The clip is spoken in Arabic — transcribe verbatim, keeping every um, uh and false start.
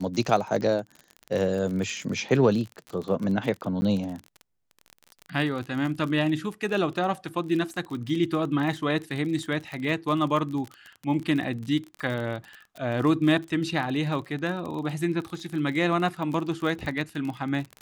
مضيك على حاجه آه، مش مش حلوه ليك غ- من الناحيه القانونيه يعني. ايوه تمام. طب يعني شوف كده، لو تعرف تفضي نفسك وتجيلي تقعد معايا شويه تفهمني شويه حاجات، وانا برضو ممكن اديك رود ماب تمشي عليها وكده، وبحيث انت تخش في المجال وانا افهم برضو شويه حاجات في المحاماه.